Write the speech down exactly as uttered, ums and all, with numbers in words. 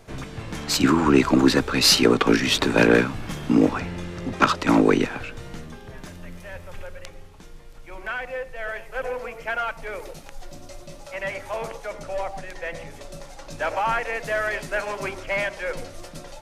Si vous voulez qu'on vous apprécie à votre juste valeur, mourrez ou partez en voyage. United, there is little we cannot do in a host of cooperative ventures. Divided, there is little we can do.